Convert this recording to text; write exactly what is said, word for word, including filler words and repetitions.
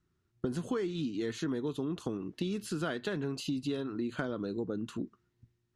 本次会议也是美国总统第一次在战争期间离开了美国本土。